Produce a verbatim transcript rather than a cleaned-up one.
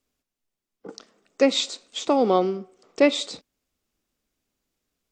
Test, Stallman, test.